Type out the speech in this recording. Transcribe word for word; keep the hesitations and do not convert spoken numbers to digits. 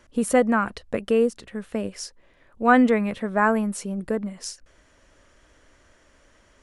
He said not, but gazed at her face, wondering at her valiancy and goodness.